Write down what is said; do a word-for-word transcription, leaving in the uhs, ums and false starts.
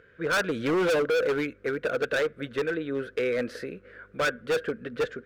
We hardly use although every every other type. We generally use A and C, but just to just to